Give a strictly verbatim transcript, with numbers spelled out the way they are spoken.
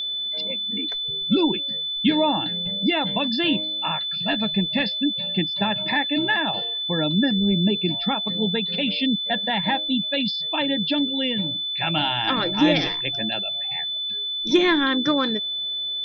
technique. Louie, you're on. Yeah, Bugsy, our clever contestant can start packing now for a memory-making tropical vacation at the Happy Face Spider Jungle Inn. Come on, oh, yeah. Time to pick another panel. Yeah, I'm going to...